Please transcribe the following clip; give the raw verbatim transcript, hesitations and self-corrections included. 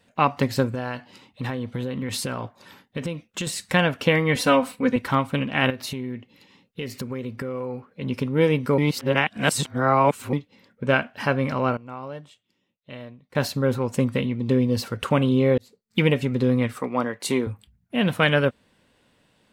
optics of that and how you present yourself. I think just kind of carrying yourself with a confident attitude is the way to go, and you can really go into that without having a lot of knowledge, and customers will think that you've been doing this for twenty years, even if you've been doing it for one or two, and to find other